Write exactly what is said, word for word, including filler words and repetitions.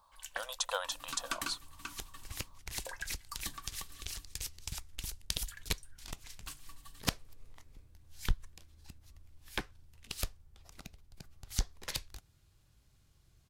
No need to go into details.